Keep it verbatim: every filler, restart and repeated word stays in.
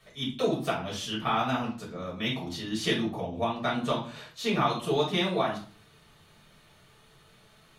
一度涨了 百分之十， 让整个美股其实陷入恐慌当中。幸好昨天晚